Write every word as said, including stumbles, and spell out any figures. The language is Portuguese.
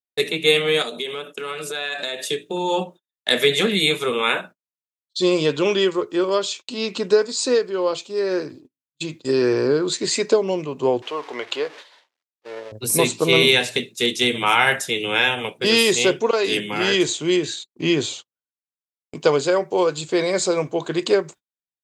Sei que Game, Game of Thrones é, é tipo. É, vem de um livro, não é? Sim, é de um livro. Eu acho que, que deve ser, viu? Eu acho que é, de- é, eu esqueci até o nome do, do autor, como é que é? Não sei Nossa, tá que, na- acho que é J J. Martin, não é? Uma coisa Isso, é assim. por J. aí. Martin. Isso, isso, isso. Então, mas é um pouco, a diferença é um pouco ali que é.